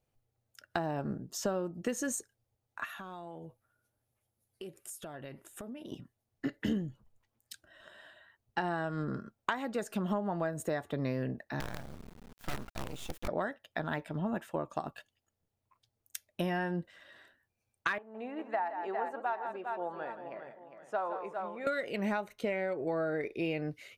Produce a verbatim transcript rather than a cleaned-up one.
Um, so this is how it started for me. um, I had just come home on Wednesday afternoon um, from a shift at work, and I come home at four o'clock. And I knew that it was about to be full moon here. So if you're in healthcare or in